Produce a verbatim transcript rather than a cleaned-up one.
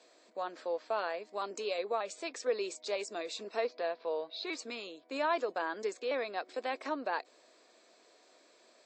one four five one D A Y six released Jay's motion poster for Shoot Me. The Idol band is gearing up for their comeback.